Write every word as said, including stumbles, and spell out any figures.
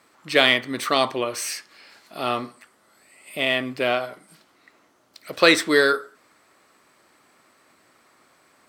giant metropolis, um, and uh, a place where